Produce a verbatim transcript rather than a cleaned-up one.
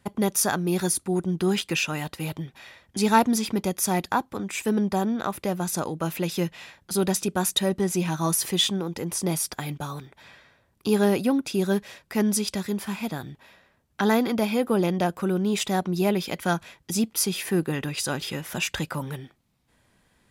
Netze am Meeresboden durchgescheuert werden. Sie reiben sich mit der Zeit ab und schwimmen dann auf der Wasseroberfläche, sodass die Bastölpel sie herausfischen und ins Nest einbauen. Ihre Jungtiere können sich darin verheddern. Allein in der Helgoländer Kolonie sterben jährlich etwa siebzig Vögel durch solche Verstrickungen.